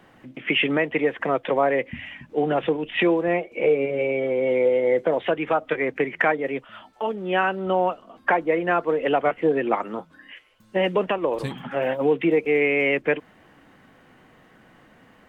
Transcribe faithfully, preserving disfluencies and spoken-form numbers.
difficilmente riescono a trovare una soluzione, e... però sta di fatto che per il Cagliari ogni anno Cagliari-Napoli è la partita dell'anno. Eh, bontà loro, sì. eh, vuol dire che per